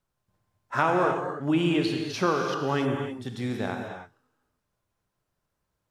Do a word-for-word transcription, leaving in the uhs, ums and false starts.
How are we as a church going to do that?